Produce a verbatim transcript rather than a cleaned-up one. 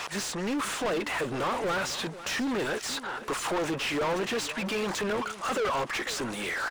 This new flight had not lasted two minutes before the geologist began to note other objects in the air.